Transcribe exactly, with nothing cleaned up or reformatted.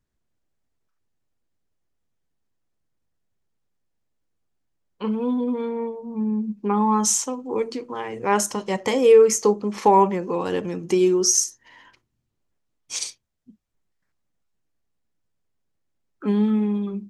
Hum, nossa, bom demais. Nossa, tô- até eu estou com fome agora, meu Deus. Hum.